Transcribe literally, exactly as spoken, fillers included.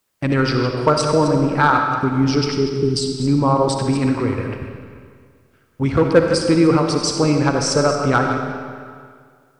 And there's a request form in the app for users to request new models to be integrated. We hope that this video helps explain how to set up the I D E.